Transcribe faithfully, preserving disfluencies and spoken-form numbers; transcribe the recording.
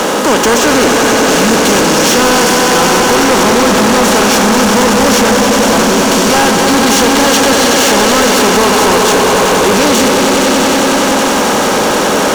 تتصل يمكن شاف كل هوای دنیا سرشون بار باشه یک دود شکست سالهای خبار خواهد شد دیگه